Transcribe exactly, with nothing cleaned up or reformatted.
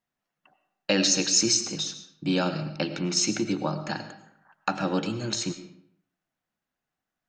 Els sexistes violen el principi d'igualtat, afavorint els individus.